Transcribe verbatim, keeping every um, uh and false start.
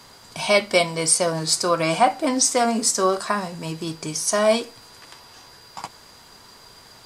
headband they sell in the store. The headband selling in the store come maybe this side